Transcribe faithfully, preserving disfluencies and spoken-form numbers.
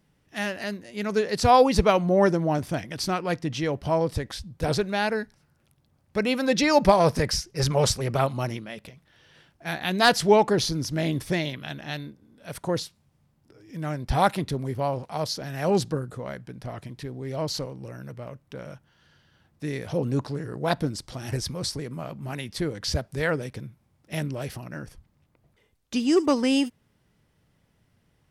And, and you know, it's always about more than one thing. It's not like the geopolitics doesn't matter, but even the geopolitics is mostly about money making. And, and that's Wilkerson's main theme. And, and of course, you know, in talking to him, we've all also, and Ellsberg, who I've been talking to, we also learn about uh, the whole nuclear weapons plant is mostly about money too, except there they can end life on Earth. Do you believe